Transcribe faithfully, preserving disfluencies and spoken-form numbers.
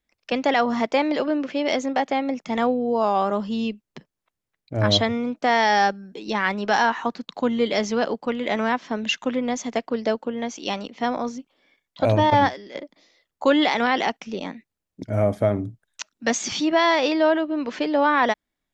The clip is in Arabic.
لكن انت لو هتعمل اوبن بوفيه لازم بقى تعمل تنوع رهيب، اه. عشان انت ب- يعني بقى حاطط كل الاذواق وكل الانواع، فمش كل الناس هتاكل ده وكل الناس، يعني فاهم قصدي. تحط اه فاهم. بقى ال- كل انواع الاكل يعني. اه فاهم. بس في بقى ايه اللي هو الاوبن بوفيه اللي هو على